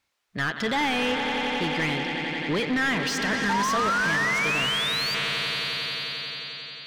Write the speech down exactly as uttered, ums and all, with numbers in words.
Not today, he grinned. Whit and I are starting on the solar panels today.